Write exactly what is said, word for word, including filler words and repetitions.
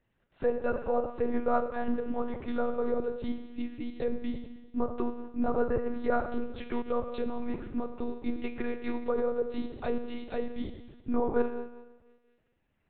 Center for Cellular and Molecular Biology C C M B ಮತ್ತು ನವದೆಹಲಿಯ institute of genomics ಮತ್ತು integrative biology I G I B Nobel